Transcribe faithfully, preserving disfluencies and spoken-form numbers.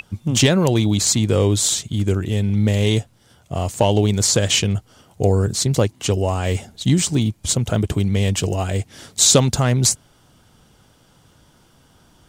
Hmm. Generally, we see those either in May, uh, following the session, or it seems like July. It's usually sometime between May and July. Sometimes